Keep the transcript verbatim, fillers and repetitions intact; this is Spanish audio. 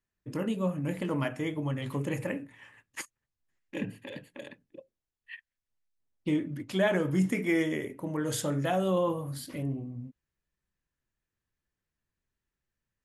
electrónicos, no es que lo maté como en el Counter-Strike. Que, claro, viste que como los soldados en...